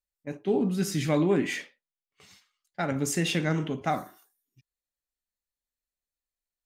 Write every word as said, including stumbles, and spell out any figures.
é todos esses valores, cara, você chegar no total